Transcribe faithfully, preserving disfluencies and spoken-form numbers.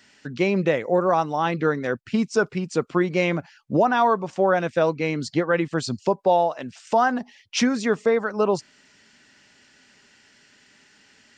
for game day. Order online during their Pizza Pizza pregame, one hour before N F L games. Get ready for some football and fun. Choose your favorite little